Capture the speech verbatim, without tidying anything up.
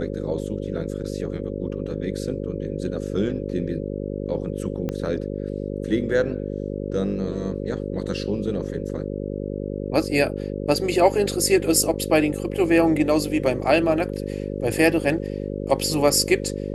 Projekte raussucht, die langfristig auf jeden Fall gut unterwegs sind und den Sinn erfüllen, den wir auch in Zukunft halt pflegen werden, dann äh, ja, macht das schon Sinn auf jeden Fall. Was, ja, was mich auch interessiert, ist, ob es bei den Kryptowährungen genauso wie beim Almanakt, bei Pferderennen, ob es sowas gibt,